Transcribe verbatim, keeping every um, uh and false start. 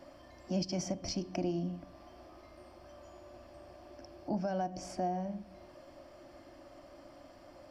Ještě se přikrý. Uveleb se.